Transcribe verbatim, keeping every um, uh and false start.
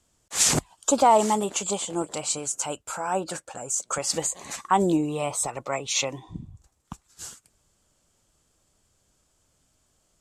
Today, many traditional dishes take pride of place at Christmas and New Year celebration.